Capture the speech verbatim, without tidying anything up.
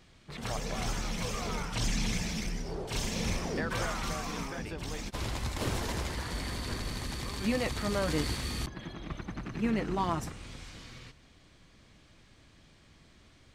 Aircraft defensively. Unit promoted. Unit lost.